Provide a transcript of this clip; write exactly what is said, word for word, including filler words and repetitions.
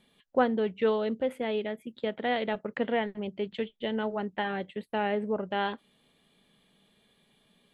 Cuando yo empecé a ir al psiquiatra era porque realmente yo ya no aguantaba, yo estaba desbordada.